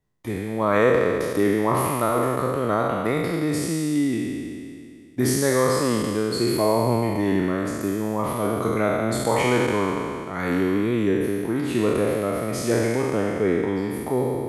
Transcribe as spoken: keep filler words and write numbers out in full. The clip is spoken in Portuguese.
teve uma época, teve uma final de um campeonato dentro desse, desse negócio aí, eu não sei falar o nome dele, mas teve uma final de um campeonato no esporte eletrônico. Aí eu ia, ia aqui em Curitiba até a final, nesse Jardim Botânico aí, inclusive ficou